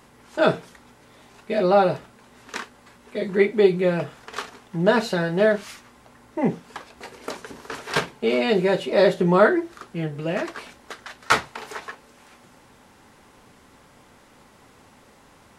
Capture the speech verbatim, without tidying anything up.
Huh. Got a lot of, got a great big uh, mess on there. Hmm. And you got your Aston Martin in black.